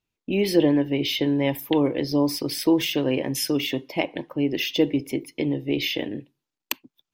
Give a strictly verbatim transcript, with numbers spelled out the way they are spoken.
User innovation, therefore, is also socially and socio-technically distributed innovation.